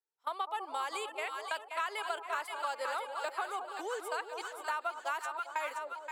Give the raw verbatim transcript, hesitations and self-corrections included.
हम अपन मालिक के तत्काले बर्खास्त क देलहुं जखन ओ भूल से किताबक गाछ पकड़ि